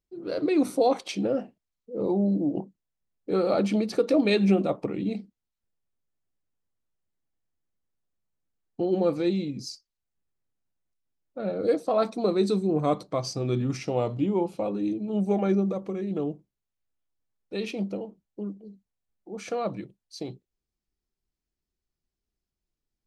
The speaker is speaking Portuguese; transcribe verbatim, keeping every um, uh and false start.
é meio forte, né? Eu, eu admito que eu tenho medo de andar por aí. Uma vez. É, eu ia falar que uma vez eu vi um rato passando ali, o chão abriu, eu falei, não vou mais andar por aí, não. Desde então, o, o chão abriu, sim.